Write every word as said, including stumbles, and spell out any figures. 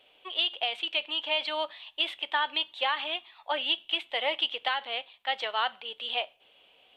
एक ऐसी टेक्निक है जो इस किताब में क्या है और ये किस तरह की किताब है का जवाब देती है।